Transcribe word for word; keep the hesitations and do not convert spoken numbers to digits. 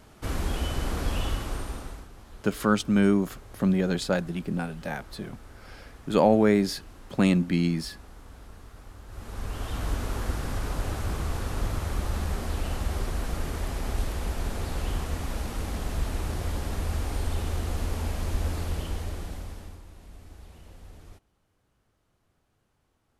the first move from the other side that he could not adapt to. It was always plan B's.